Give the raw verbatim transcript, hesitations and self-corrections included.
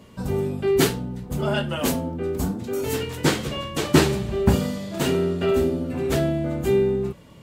Go ahead, Mel.